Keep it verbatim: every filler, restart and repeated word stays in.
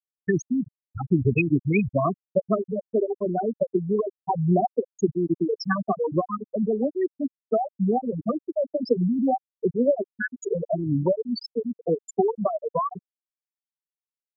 Nothing to do with me, God, but right next to the overnight that the U S had nothing to do with the attack on Iran, and the leaders just start warning. Most of our social media, if you are attacked in any way, state, or form by Iran,